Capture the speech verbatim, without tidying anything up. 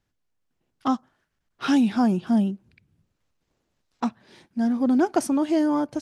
あ、はいはいはい。あ、なるほど。なんかその辺は